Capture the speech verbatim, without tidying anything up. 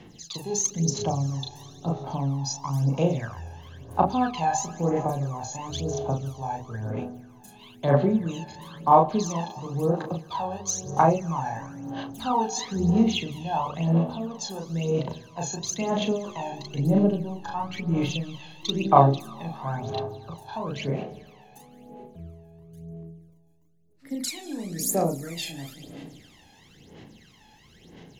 to this installment of Poems on Air, a podcast supported by the Los Angeles Public Library. Every week, I'll present the work of poets I admire, poets who you should know, and poets who have made a substantial and inimitable contribution to the art and craft of poetry. Continuing the celebration of